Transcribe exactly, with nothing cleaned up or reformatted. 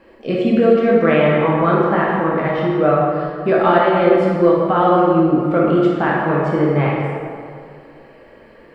If you build your brand on one platform as you grow, your audience will follow you from each platform to the next.